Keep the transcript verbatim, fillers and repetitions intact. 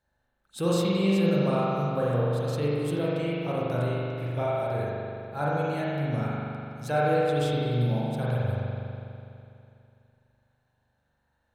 ज'शीनि जोनोमा मुम्बाइआव सासे गुजराती भारतारि बिफा आरो आर्मेनियान बिमा जाबेल ज'शीनि न'आव जादोंमोन।